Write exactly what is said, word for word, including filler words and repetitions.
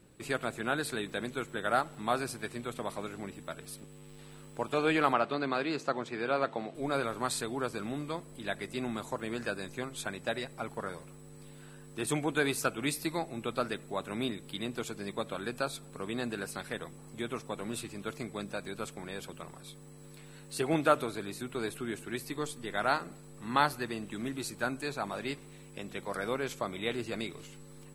Policías nacionales, el Ayuntamiento desplegará más de setecientos trabajadores municipales. Por todo ello, la Maratón de Madrid está considerada como una de las más seguras del mundo y la que tiene un mejor nivel de atención sanitaria al corredor. Desde un punto de vista turístico, un total de cuatro mil quinientos setenta y cuatro atletas provienen del extranjero y otros cuatro mil seiscientos cincuenta de otras comunidades autónomas. Según datos del Instituto de Estudios Turísticos, llegarán más de veintiún mil visitantes a Madrid entre corredores, familiares y amigos.